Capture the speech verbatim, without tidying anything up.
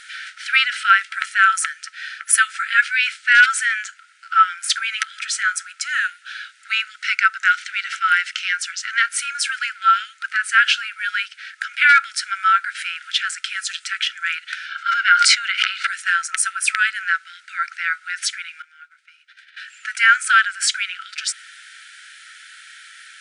three to five per thousand. So for every thousand um, screening ultrasounds we do, we will pick up about three to five cancers. And that seems really low, but that's actually really comparable to mammography, which has a cancer detection rate of about two to eight per thousand. So it's right in that ballpark there with screening mammography. The downside of the screening ultrasound